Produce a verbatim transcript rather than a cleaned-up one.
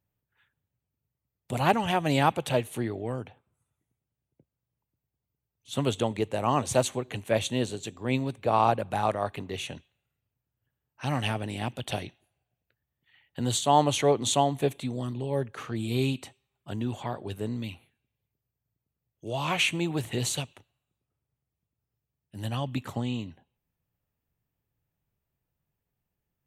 But I don't have any appetite for your word. Some of us don't get that honest. That's what confession is. It's agreeing with God about our condition. I don't have any appetite. And the psalmist wrote in Psalm fifty-one, Lord, create a new heart within me. Wash me with hyssop, and then I'll be clean.